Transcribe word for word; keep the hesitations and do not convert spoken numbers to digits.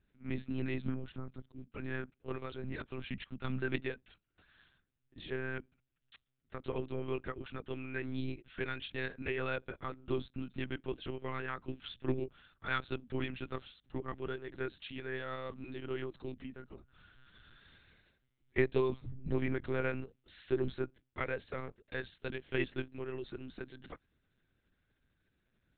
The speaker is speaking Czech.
my z ní nejsme možná tak úplně odvaření a trošičku tam jde vidět, že tato automobilka už na tom není finančně nejlépe a dost nutně by potřebovala nějakou vzpruhu a já se bojím, že ta vzpruha bude někde z Číny a někdo ji odkoupí takhle. Je to nový McLaren sedm set padesát S, tedy facelift modelu sedm set dva.